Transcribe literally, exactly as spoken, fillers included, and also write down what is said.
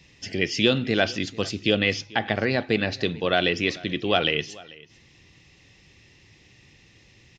La transgresión de las disposiciones acarrea penas temporales y espirituales.